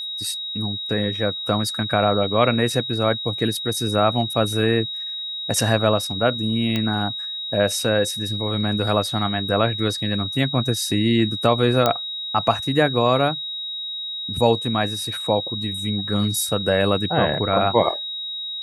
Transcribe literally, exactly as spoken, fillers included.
não esteja tão escancarado agora nesse episódio, porque eles precisavam fazer essa revelação da Dina, essa, esse desenvolvimento do relacionamento delas duas que ainda não tinha acontecido. Talvez a, a partir de agora volte mais esse foco de vingança dela, de É, procurar.